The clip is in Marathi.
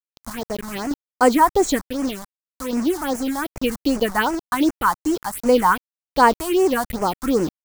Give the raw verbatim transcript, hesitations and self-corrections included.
अजातशत्रूने दोन्ही बाजूला फिरती गदा आणि पाती असलेला काटेरी रथ वापरून